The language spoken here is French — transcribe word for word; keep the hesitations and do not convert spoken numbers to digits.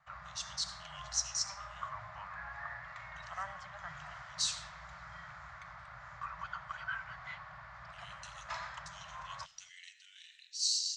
Je pense que c'est ça. 다른 집은 아니에요.